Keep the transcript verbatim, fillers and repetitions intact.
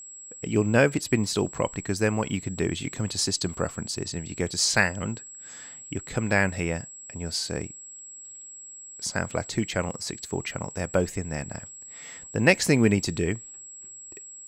You'll know if it's been installed properly, because then what you can do is you come into System Preferences, and if you go to Sound, you'll come down here and you'll see Soundflower two channel and sixty-four channel. They're both in there now. The next thing we need to do